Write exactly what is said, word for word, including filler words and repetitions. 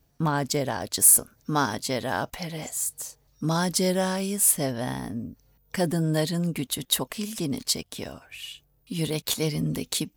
Maceracısın, macera perest, macerayı seven kadınların gücü çok ilgini çekiyor. Yüreklerindeki